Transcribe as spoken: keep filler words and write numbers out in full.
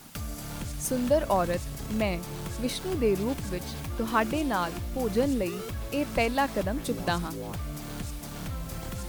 ਸੁੰਦਰ ਔਰਤ, ਮੈਂ ਵਿਸ਼ਨੂੰ ਦੇ ਰੂਪ ਵਿੱਚ ਤੁਹਾਡੇ ਨਾਲ ਭੋਜਨ ਲਈ ਇਹ ਪਹਿਲਾ ਕਦਮ ਚੁੱਕਦਾ ਹਾਂ।